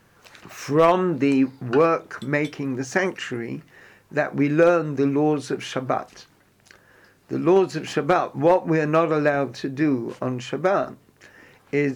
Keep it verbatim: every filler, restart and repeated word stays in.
from the work making the sanctuary that we learn the laws of Shabbat. The laws of Shabbat, what we are not allowed to do on Shabbat, is